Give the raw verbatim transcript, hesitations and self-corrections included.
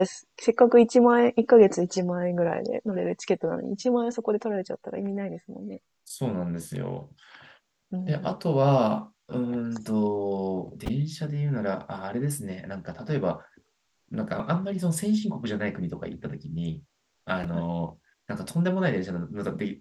せっかくいちまん円、いっかげついちまん円ぐらいで乗れるチケットなのに、いちまん円そこで取られちゃったら意味ないですもんね。そうなんですよ。で、あうん。とは、うーんと、電車で言うなら、あ、あれですね。なんか、例えば、なんか、あんまりその先進国じゃない国とか行ったときに、あはい。の、なんかとんでもない電車乗って